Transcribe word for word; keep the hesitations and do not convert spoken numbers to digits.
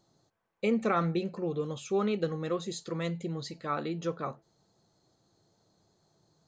Entrambi includono suoni da numerosi strumenti musicali giocati.